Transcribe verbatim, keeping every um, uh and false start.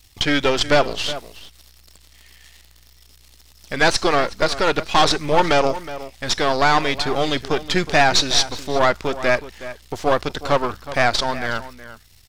to those bevels. And that's going to that's going to deposit more metal, and it's going to allow me to only put two passes before I put that before I put the cover pass on there.